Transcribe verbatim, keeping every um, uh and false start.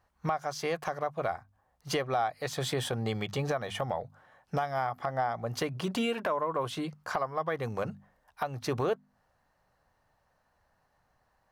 माखासे थाग्राफोरा जेब्ला एस'सिएशननि मिटिं जानाय समाव नाङा फाङा मोनसे गिदिर दावराव दावसि खालामलाबायदोंमोन, आं जोबोद